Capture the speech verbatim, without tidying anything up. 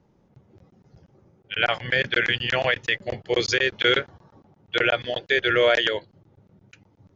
L'armée de l'Union était composée de de la montée de l'Ohio.